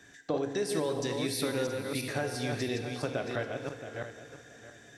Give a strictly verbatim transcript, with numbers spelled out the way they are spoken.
But with this role, did you sort of, because you didn't put that pressure,